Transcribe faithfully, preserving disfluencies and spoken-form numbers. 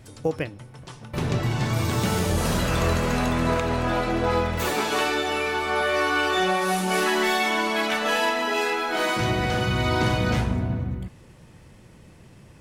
open.